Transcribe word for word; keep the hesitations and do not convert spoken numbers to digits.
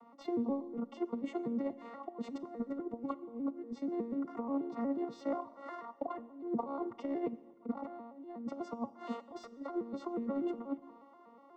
지금 며칠 보내셨는데 어, 정말 뭔가 은근해지는 그런 자리였어요. 어머님과 함께 나란히 앉아서 무슨 소리를 좀